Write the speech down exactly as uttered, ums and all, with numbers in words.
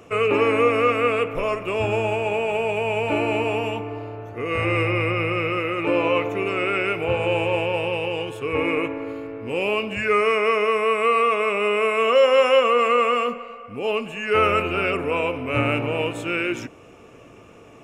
Mon Dieu, les Romains ont séjourné.